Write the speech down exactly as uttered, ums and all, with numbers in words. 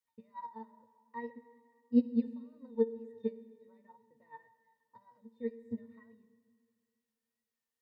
Yeah, uh, I, you, you fall in love with these kids right off the bat. Uh, I'm curious to know how you